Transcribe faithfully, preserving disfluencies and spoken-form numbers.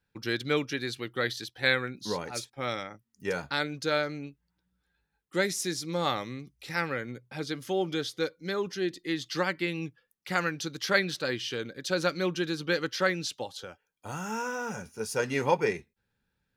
Mildred. Mildred is with Grace's parents, right. as per. Yeah. And um, Grace's mum, Karen, has informed us that Mildred is dragging Karen to the train station. It turns out Mildred is a bit of a train spotter. Ah, that's her new hobby.